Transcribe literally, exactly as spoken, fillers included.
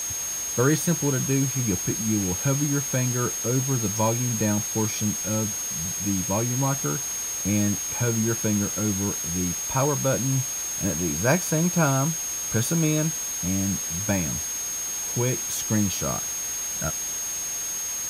Very simple to do. You'll put, you will hover your finger over the volume down portion of the volume rocker and hover your finger over the power button, and at the exact same time press them in and bam, quick screenshot. Uh,